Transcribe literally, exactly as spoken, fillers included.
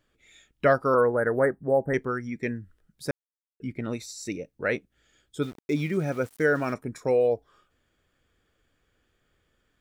darker or lighter white wallpaper, you can set, you can at least see it, right? So you do have a fair amount of control